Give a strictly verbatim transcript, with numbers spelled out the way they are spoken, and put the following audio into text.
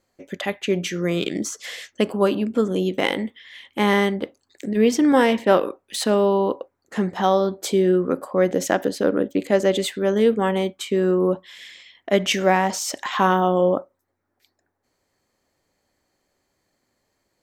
protect your dreams, like what you believe in. And the reason why I felt so compelled to record this episode was because I just really wanted to address how